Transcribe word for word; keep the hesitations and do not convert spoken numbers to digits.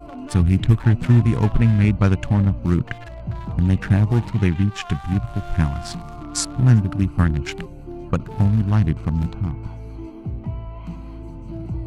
So he took her through the opening made by the torn-up root, and they traveled till they reached a beautiful palace, splendidly furnished, but only lighted from the top.